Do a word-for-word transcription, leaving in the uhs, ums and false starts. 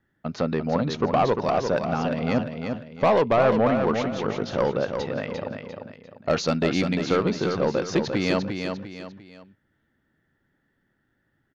on Sunday mornings for Bible class at nine a.m., followed by our morning worship service held at ten a.m. Our Sunday evening service is held at six p.m.